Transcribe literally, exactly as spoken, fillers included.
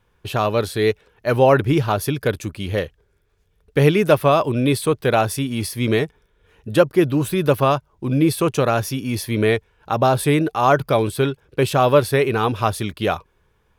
पेशावर से अवार्ड भी हासिल कर चुकी है। पहली दफ़ा उन्नीस सौ तिरासी ईस्वी में जबकि दूसरी दफ़ा उन्नीस सौ चौरासी ईस्वी में अब्बासिन आर्ट काउंसिल पेशावर से इनाम हासिल किया।